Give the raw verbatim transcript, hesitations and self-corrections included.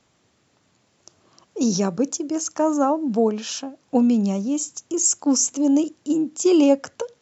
я бы тебе сказал больше у меня есть искусственный интеллект